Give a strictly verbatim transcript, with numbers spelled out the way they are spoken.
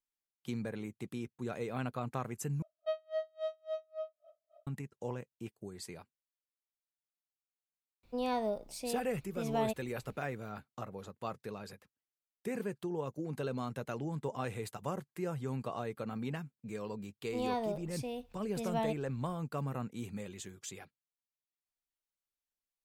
Kimberliittipiippuja ei ainakaan tarvitse nuantit ole ikuisia. Sädehtivän loistelijasta päivää, arvoisat varttilaiset. Tervetuloa kuuntelemaan tätä luontoaiheista varttia, jonka aikana minä, geologi Keijo Kivinen, paljastan teille maankamaran ihmeellisyyksiä.